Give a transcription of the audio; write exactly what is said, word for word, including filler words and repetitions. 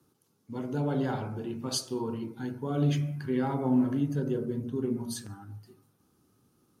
Guardava gli alberi, i pastori, ai quali creava una vita di avventure emozionanti.